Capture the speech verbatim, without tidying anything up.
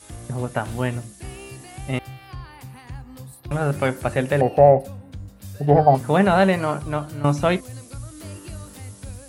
Qué juego tan bueno. Eh, después pasé el tele. Bueno, dale, no, no, no soy